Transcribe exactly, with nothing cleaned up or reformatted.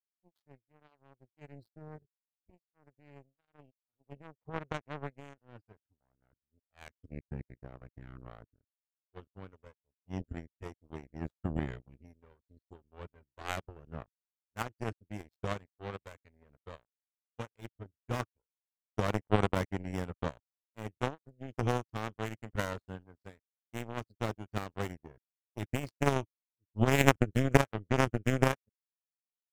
to get over the getting started. He's going to be not a will your quarterback ever again? And I said, come on now, do you actually think a guy like Aaron Rodgers was going to let an injury take away his career when he knows he's still more than viable enough, not just to be a starting quarterback in the N F L, but a productive starting quarterback in the N F L. And don't use the whole Tom Brady comparison and say he wants to try to do what Tom Brady did. If he's still great enough to do that or good enough to do that,